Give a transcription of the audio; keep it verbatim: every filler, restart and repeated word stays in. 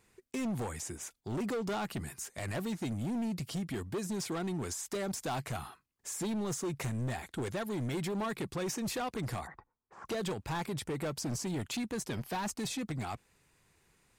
Invoices, legal documents, and everything you need to keep your business running with Stamps dot com. Seamlessly connect with every major marketplace and shopping cart. Schedule package pickups and see your cheapest and fastest shipping options